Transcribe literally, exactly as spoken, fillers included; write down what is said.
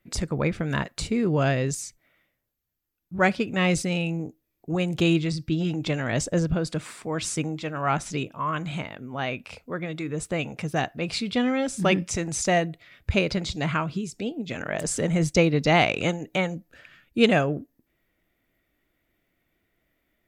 took away from that too was recognizing when Gage is being generous as opposed to forcing generosity on him. Like, we're going to do this thing because that makes you generous. Mm-hmm. Like, to instead pay attention to how he's being generous in his day to day. And, and, you know,